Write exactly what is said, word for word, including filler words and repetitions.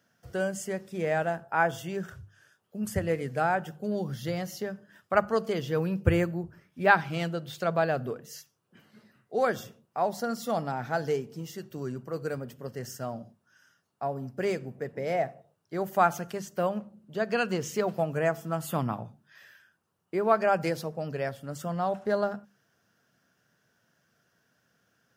que era agir com celeridade, com urgência, para proteger o emprego e a renda dos trabalhadores. Hoje, ao sancionar a lei que institui o Programa de Proteção ao Emprego, o P P E, eu faço a questão de agradecer ao Congresso Nacional. Eu agradeço ao Congresso Nacional pela